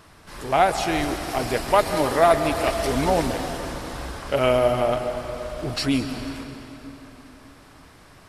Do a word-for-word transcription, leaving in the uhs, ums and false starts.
plaćaju adekvatno radnika onome učinku.